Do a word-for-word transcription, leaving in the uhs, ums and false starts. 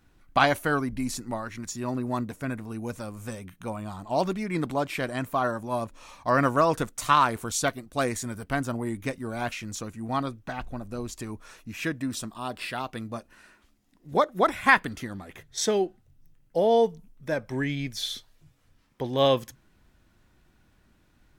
by a fairly decent margin. It's the only one definitively with a Vig going on. All the Beauty and the Bloodshed and Fire of Love are in a relative tie for second place, and it depends on where you get your action. So if you want to back one of those two, you should do some odd shopping. But what what happened here, Mike? So all that breathes beloved